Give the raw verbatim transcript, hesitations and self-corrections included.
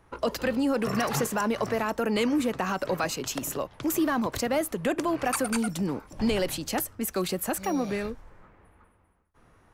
Od prvního dubna už se s vámi operátor nemůže tahat o vaše číslo. Musí vám ho převést do dvou pracovních dnů. Nejlepší čas vyzkoušet Sazka mobil.